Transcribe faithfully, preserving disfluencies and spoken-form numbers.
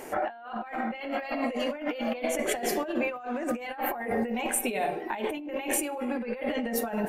Uh, but then when the event it gets successful, we always gear up for the next year. I think the next year would be bigger than this one.